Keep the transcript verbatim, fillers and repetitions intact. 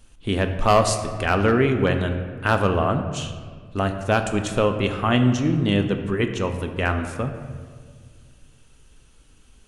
He had passed the gallery when an avalanche, like that which fell behind you near the bridge of the Ganther,